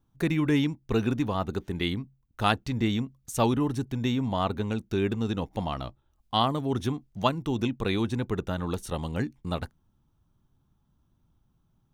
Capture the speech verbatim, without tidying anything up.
കരിയുടെയും പ്രകൃതിവാതകത്തിന്റെയും കാറ്റിന്റെയും സൗരോർജ്ജത്തിന്റെയും മാർഗങ്ങൾ തേടുന്നതിനൊപ്പമാണ് ആണവോർജ്ജം വൻതോതിൽ പ്രയോജനപ്പെടുത്താനുള്ള ശ്രമങ്ങൾ നട